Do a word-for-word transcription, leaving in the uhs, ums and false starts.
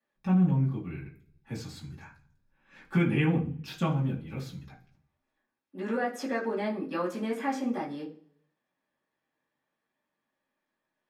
다는 언급을 했었습니다. 그 내용은 추정하면 이렇습니다. 누르아치가 보낸 여진의 사신단이